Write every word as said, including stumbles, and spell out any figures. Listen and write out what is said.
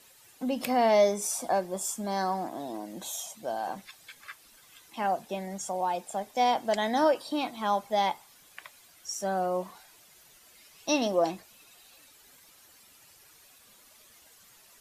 because of the smell and the how it dims the lights like that. But I know it can't help that. So, anyway.